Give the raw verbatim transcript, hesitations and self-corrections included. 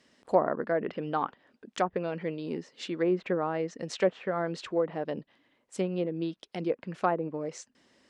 Cora regarded him not, but dropping on her knees, she raised her eyes and stretched her arms toward heaven, saying in a meek and yet confiding voice,